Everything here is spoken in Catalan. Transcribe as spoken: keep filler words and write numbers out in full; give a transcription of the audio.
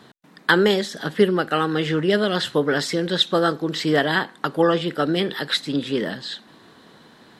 A més, afirma que la majoria de les poblacions es poden considerar ecològicament extingides.